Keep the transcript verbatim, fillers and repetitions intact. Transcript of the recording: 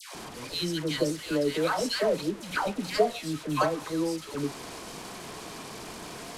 Easily get us to the I said, we, we could get you some bike wheels and